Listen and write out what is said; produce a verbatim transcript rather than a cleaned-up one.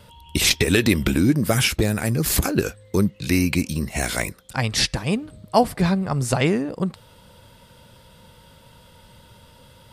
Ich stelle dem blöden Waschbären eine Falle und lege ihn herein. Ein Stein, aufgehangen am Seil und